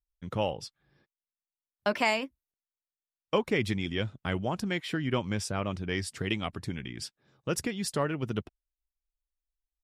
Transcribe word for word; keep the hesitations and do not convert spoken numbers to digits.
calls. Okay. Okay, Janelia, I want to make sure you don't miss out on today's trading opportunities. Let's get you started with a deposit.